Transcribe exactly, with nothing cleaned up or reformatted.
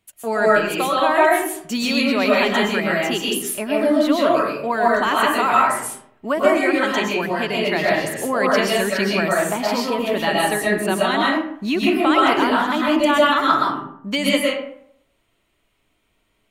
Or, or baseball cards? cards? Do you, Do you enjoy, enjoy hunting for antiques, heirloom jewelry, or, or classic cars? cars? Whether, Whether you're hunting, hunting for hidden treasures or, or just searching for a special gift for that certain someone, you, you can find it on hyben dot com. Visit